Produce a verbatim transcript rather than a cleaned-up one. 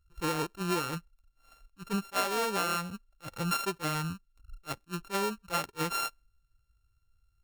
for the year. You can follow along at Instagram at eco dot if